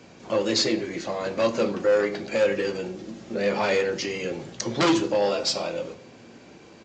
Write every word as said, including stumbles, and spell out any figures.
Oh, they seem to be fine. Both of them are very competitive and they have high energy, and I'm pleased with all that side of it.